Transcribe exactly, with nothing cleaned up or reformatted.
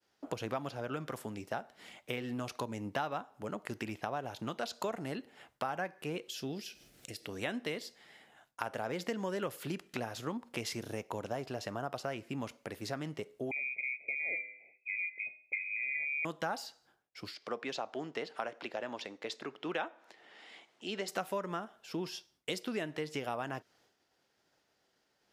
Pues hoy vamos a verlo en profundidad. Él nos comentaba, bueno, que utilizaba las notas Cornell para que sus estudiantes, a través del modelo Flip Classroom, que si recordáis la semana pasada hicimos precisamente un... notas, sus propios apuntes, ahora explicaremos en qué estructura, y de esta forma sus estudiantes llegaban a